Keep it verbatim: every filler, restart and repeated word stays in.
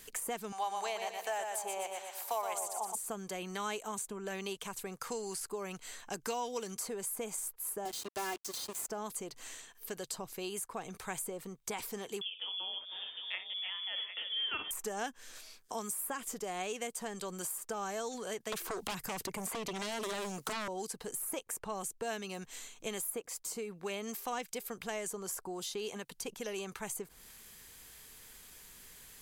seven one win at third tier Forest on Sunday night. Arsenal loanee Catherine Cool scoring a goal and two assists. Uh, she bagged as she started for the Toffees. Quite impressive and definitely... On Saturday, they turned on the style. They fought back after conceding an early own goal to put six past Birmingham in a six two win. Five different players on the score sheet and a particularly impressive